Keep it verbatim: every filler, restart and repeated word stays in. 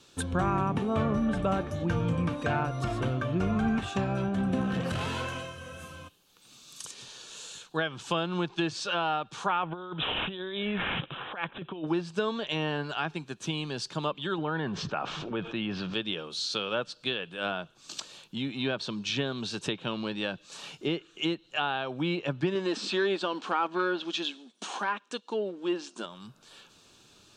Problems, but we've got solutions. We're having fun with this uh, Proverbs series, Practical Wisdom, and I think the team has come up. You're learning stuff with these videos, so that's good. Uh, you you have some gems to take home with you. It it uh, we have been in this series on Proverbs, which is practical wisdom